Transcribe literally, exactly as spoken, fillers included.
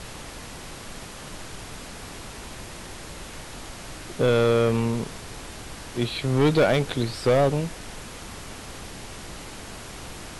Ähm, ich würde eigentlich sagen,